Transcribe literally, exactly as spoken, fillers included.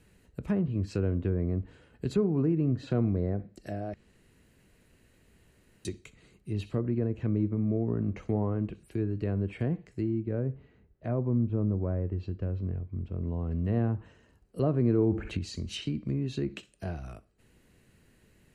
the paintings that I'm doing, and it's all leading somewhere. Uh, music is probably going to come even more entwined further down the track. There you go. Albums on the way. There's a dozen albums online now. Loving it all, producing sheet music, uh,